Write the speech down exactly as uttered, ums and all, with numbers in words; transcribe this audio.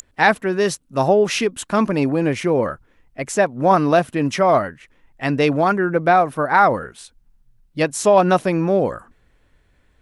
After this, the whole ship's company went ashore, except one left in charge, and they wandered about for hours, yet saw nothing more.